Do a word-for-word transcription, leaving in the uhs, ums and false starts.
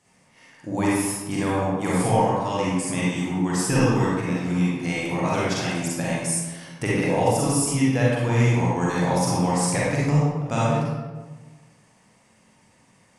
with, you know, your former colleagues maybe who were still working at UnionPay or other Chinese banks, did they also see it that way, or were they also more skeptical about it?